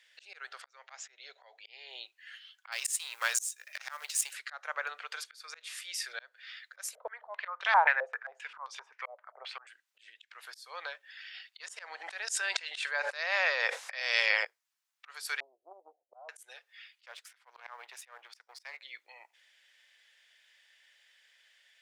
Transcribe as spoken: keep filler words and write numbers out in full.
dinheiro, ou então fazer uma parceria com alguém, aí sim, mas realmente assim, ficar trabalhando para outras pessoas é difícil, né? Assim como em qualquer outra área, né? Aí você falou, você citou a profissão de, de, de professor, né? E assim, é muito interessante, a gente vê até é, professores em universidades, né? Que acho que você falou realmente assim, onde você consegue um